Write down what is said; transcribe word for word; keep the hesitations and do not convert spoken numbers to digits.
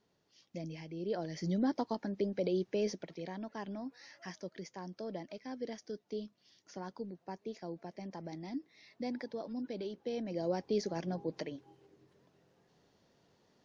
dan dihadiri oleh sejumlah tokoh penting P D I P seperti Rano Karno, Hasto Kristanto, dan Eka Wirastuti selaku Bupati Kabupaten Tabanan dan Ketua Umum P D I P Megawati Soekarno Putri.